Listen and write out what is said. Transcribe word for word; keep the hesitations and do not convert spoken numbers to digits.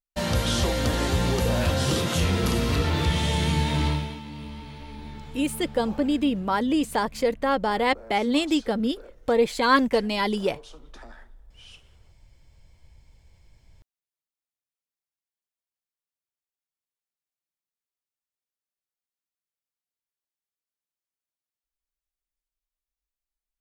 इस कंपनी दी माली साक्षरता बारै पैह्लें दी कमी परेशान करने आह्‌ली ऐ।